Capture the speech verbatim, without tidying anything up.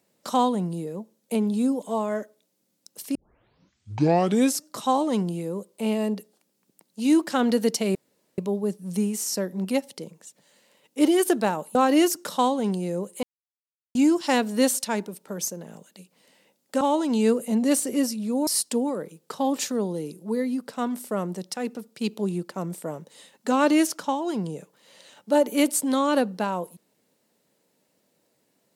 calling you, and you are... Fe- God is calling you, and you come to the table with these certain giftings. It is about God is calling you, and you have this type of personality. Calling you, and this is your story, culturally, where you come from, the type of people you come from. God is calling you, but it's not about you.